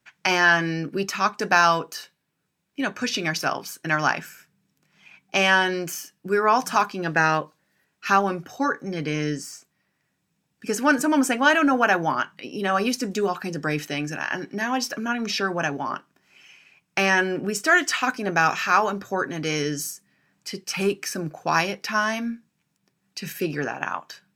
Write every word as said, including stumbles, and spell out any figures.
and we talked about, you know, pushing ourselves in our life. And we were all talking about how important it is, because one, someone was saying, well, I don't know what I want. You know, I used to do all kinds of brave things, and, I, and now I just, I'm not even sure what I want. And we started talking about how important it is to take some quiet time to figure that out.